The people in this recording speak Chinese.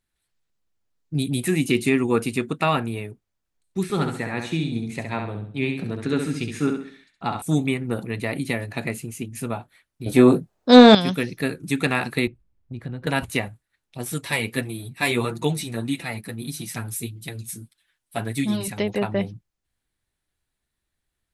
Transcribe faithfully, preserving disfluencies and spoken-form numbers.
你你自己解决，如果解决不到啊，你也不是很想要去影响他们，因为可能这个事情是啊、负面的，人家一家人开开心心是吧？你就就嗯跟跟就跟他可以，你可能跟他讲，但是他也跟你，他有很共情能力，他也跟你一起伤心这样子，反正就影嗯，响对对对。了他们。